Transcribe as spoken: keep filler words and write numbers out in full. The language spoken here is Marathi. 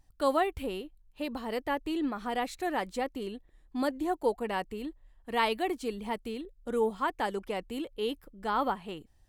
कवळठे हे भारतातील महाराष्ट्र राज्यातील मध्य कोकणातील रायगड जिल्ह्यातील रोहा तालुक्यातील एक गाव आहे.